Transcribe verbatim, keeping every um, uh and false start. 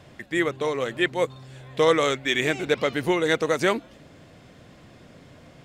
Todos los equipos, todos los dirigentes de Papi Fútbol en esta ocasión.